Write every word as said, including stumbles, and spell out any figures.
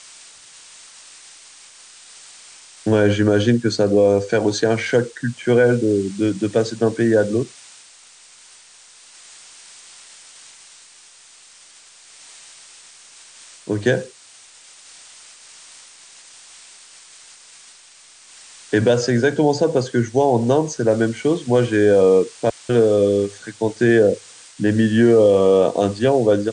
Ouais, j'imagine que ça doit faire aussi un choc culturel de, de, de passer d'un pays à de l'autre. Ok? Et ben c'est exactement ça parce que je vois en Inde, c'est la même chose. Moi, j'ai euh, pas mal euh, fréquenté euh, les milieux euh, indiens, on va dire.